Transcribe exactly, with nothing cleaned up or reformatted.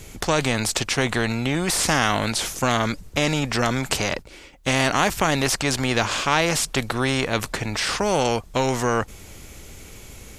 plugins to trigger new sounds from any drum kit. And I find this gives me the highest degree of control over